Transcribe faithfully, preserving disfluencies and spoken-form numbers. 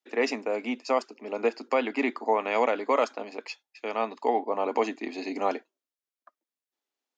esindaja kiitis aastat, mil on tehtud palju kirikuhoone ja oreli korrastamiseks. See on andnud kogukonnale positiivse signaali.